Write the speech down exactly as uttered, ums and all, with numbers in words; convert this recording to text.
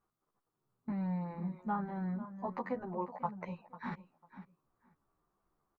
음, 나는 어떻게든 먹을 것 같아.